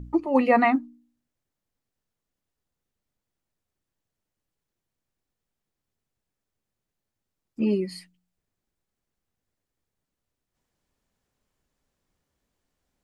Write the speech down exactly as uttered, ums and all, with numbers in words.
In Puglia, né? Isso.